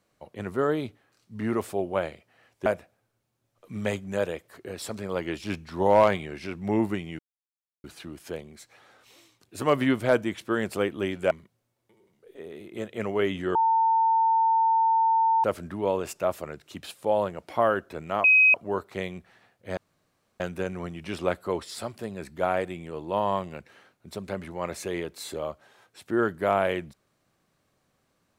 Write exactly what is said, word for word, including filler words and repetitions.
in a very beautiful way. That magnetic, uh, something like it's just drawing you, it's just moving you through things. Some of you have had the experience lately that in, in a way you're stuff and do all this stuff and it keeps falling apart and not working, and, and then when you just let go, something is guiding you along, and, and sometimes you want to say it's uh, spirit guides,